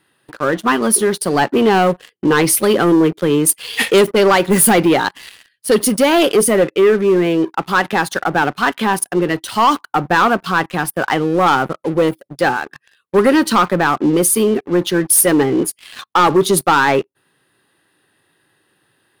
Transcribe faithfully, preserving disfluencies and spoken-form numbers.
encourage my listeners to let me know, nicely only, please, if they like this idea. So today, instead of interviewing a podcaster about a podcast, I'm going to talk about a podcast that I love with Doug. We're going to talk about Missing Richard Simmons, uh, which is by